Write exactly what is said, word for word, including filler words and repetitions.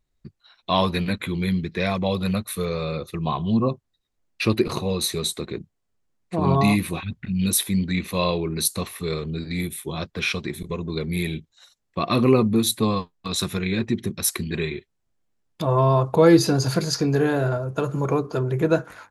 اقعد هناك يومين بتاع، بقعد هناك في في المعموره. شاطئ خاص يا اسطى كده، اه. ونضيف، وحتى الناس فيه نضيفه والاستاف نضيف، وحتى الشاطئ فيه برضه جميل. فاغلب يا اسطى سفرياتي بتبقى اسكندريه. اه كويس، انا سافرت اسكندريه ثلاث مرات قبل كده.